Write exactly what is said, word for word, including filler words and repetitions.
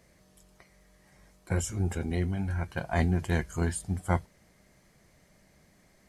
Das Unternehmen hatte eine der größten Fabriken